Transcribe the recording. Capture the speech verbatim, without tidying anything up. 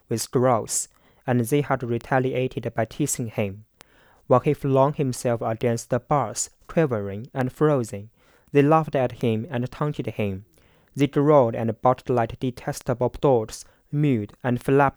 with growls, and they had retaliated by teasing him. When he flung himself against the bars, quivering and frozen, they laughed at him and taunted him. They drawled and barked like detestable dogs, mewed and flapped